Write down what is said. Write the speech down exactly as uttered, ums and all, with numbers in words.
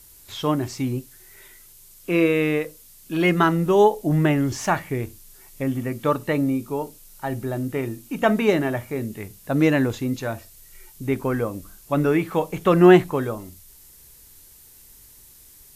son así, eh, le mandó un mensaje el director técnico al plantel y también a la gente, también a los hinchas de Colón, cuando dijo: esto no es Colón.